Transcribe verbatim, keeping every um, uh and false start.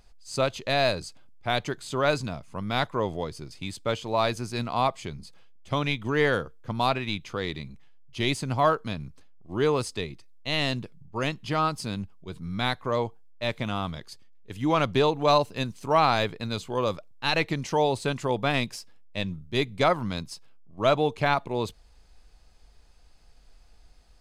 such as Patrick Serezna from Macro Voices. He specializes in options. Tony Greer, commodity trading. Jason Hartman, real estate. And Brent Johnson with macroeconomics. If you want to build wealth and thrive in this world of out-of-control central banks and big governments, Rebel Capital is